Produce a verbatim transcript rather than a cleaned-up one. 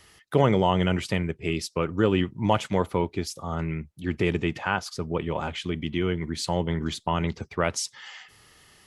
going along and understanding the pace, but really much more focused on your day-to-day tasks of what you'll actually be doing, resolving, responding to threats.